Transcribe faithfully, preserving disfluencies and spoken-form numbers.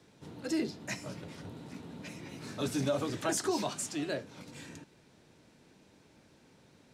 I did. Okay. I was, I was a, a schoolmaster, you know.